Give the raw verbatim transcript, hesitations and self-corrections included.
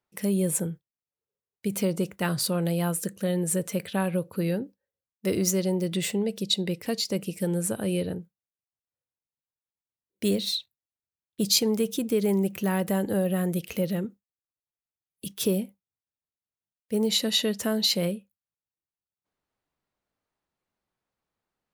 yazın. Bitirdikten sonra yazdıklarınızı tekrar okuyun ve üzerinde düşünmek için birkaç dakikanızı ayırın. bir. İçimdeki derinliklerden öğrendiklerim. iki. Beni şaşırtan şey.